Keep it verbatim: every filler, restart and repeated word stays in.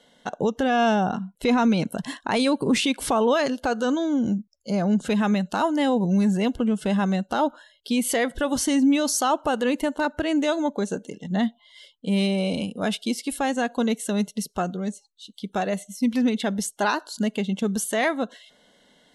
outra ferramenta. Aí o, o Chico falou, ele está dando um, é, um ferramental, né, um exemplo de um ferramental que serve para você esmiuçar o padrão e tentar aprender alguma coisa dele, né? É, eu acho que isso que faz a conexão entre os padrões que parecem simplesmente abstratos, né, que a gente observa,